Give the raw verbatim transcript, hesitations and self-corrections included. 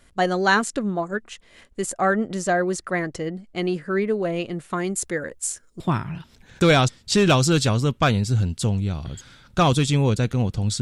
By the last of March, this ardent desire was granted, and he hurried away in fine spirits. 化了，对啊，其实老师的角色扮演是很重要的。刚好最近我有在跟我同事